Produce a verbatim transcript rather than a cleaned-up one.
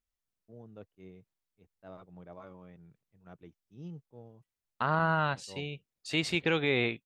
mundos que estaba como grabado en, en una Play cinco Ah, y todo. sí. Sí, sí, creo que